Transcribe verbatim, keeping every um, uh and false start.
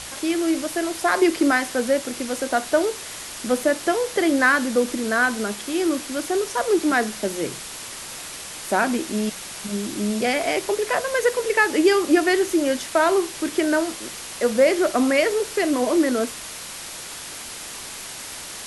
aquilo e você não sabe o que mais fazer porque você tá tão, você é tão treinado e doutrinado naquilo que você não sabe muito mais o que fazer, sabe? E, e, e é, é complicado, mas é complicado. E eu, e eu vejo assim, eu te falo porque não, eu vejo o mesmo fenômeno